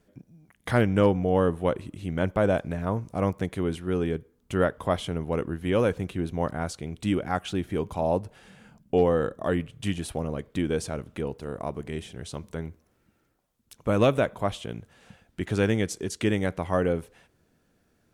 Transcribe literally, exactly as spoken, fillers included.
kind of know more of what he meant by that now. I don't think it was really a direct question of what it revealed. I think he was more asking, do you actually feel called, or are you, do you just want to like do this out of guilt or obligation or something? But I love that question because I think it's it's getting at the heart of